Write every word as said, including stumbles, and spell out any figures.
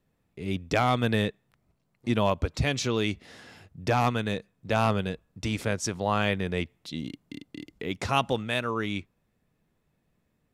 a dominant, you know, a potentially dominant, dominant defensive line and a, a complementary